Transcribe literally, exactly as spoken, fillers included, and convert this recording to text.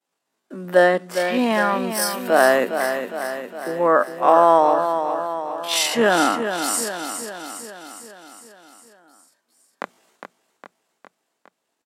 The townsfolk were all chumps.